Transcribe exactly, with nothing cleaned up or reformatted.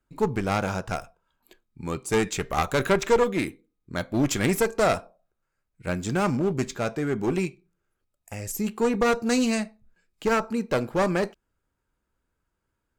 को बिला रहा था। मुझसे छिपाकर खर्च करोगी? मैं पूछ नहीं सकता। रंजना मुंह बिचकाते हुए बोली, ऐसी कोई बात नहीं है। क्या अपनी तनख्वाह मैं